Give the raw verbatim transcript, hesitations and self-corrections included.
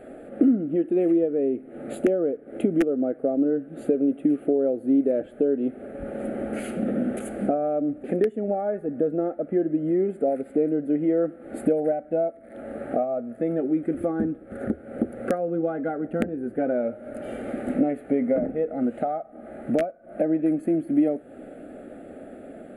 Here today we have a Starrett tubular micrometer, seventy-two four L Z thirty. Um, Condition-wise, it does not appear to be used. All the standards are here, still wrapped up. Uh, the thing that we could find, probably why it got returned, is it's got a nice big uh, hit on the top, but everything seems to be okay.